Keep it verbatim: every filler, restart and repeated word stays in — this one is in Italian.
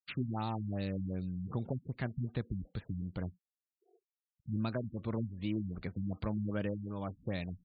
eh, con qualche cantante pop sempre, magari proprio Rosville che sta a promuovere la nuova scena.